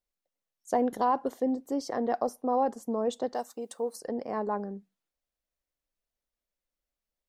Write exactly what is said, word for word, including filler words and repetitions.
Sein Grab befindet sich an der Ostmauer des Neustädter Friedhofs in Erlangen.